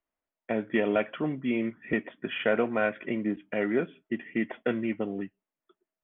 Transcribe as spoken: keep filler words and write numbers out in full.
As the electron beam hits the shadow mask in these areas, it hits unevenly.